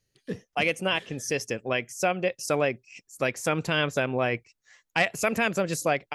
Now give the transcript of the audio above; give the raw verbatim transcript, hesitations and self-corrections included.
Like it's not consistent. Like some day, so like like sometimes I'm like I sometimes I'm just like